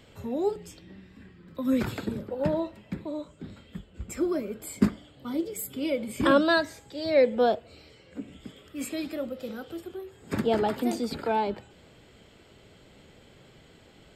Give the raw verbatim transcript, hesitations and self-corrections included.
Hold over here. Oh, oh, do it. Why are you scared? I'm not scared, but... You scared you're gonna wake it up or something? Yeah, like and subscribe.